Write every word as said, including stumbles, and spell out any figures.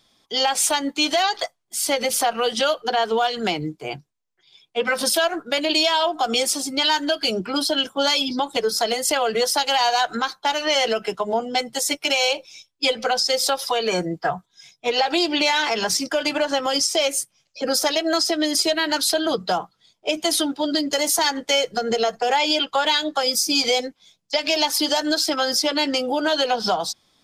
la santidad se desarrolló gradualmente. El profesor Ben Eliyahu comienza señalando que incluso en el judaísmo Jerusalén se volvió sagrada más tarde de lo que comúnmente se cree y el proceso fue lento. En la Biblia, en los cinco libros de Moisés, Jerusalén no se menciona en absoluto. Este es un punto interesante donde la Torá y el Corán coinciden, ya que la ciudad no se menciona en ninguno de los dos.